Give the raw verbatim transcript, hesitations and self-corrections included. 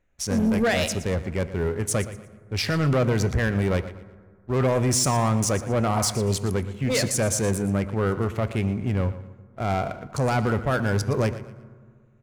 and like, right. that's what they have to get through. It's like the Sherman Brothers apparently like wrote all these songs, like won Oscars, were like huge yeah. successes, and like we're we're fucking you know uh, collaborative partners. But like